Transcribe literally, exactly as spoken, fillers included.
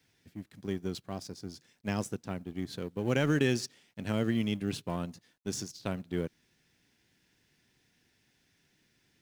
if you've completed those processes, now's the time to do so. But whatever it is and however you need to respond, this is the time to do it.